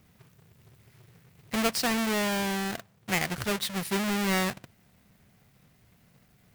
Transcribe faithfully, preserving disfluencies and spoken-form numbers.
En wat zijn de, nou ja, de grootste bevindingen